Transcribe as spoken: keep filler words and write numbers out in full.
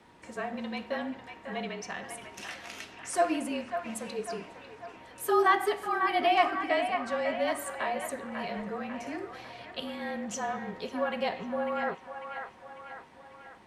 because I'm going to make them many, many times. So easy and so tasty. So that's it for me today. I hope you guys enjoyed this. I certainly am going to. And um, if you want to get more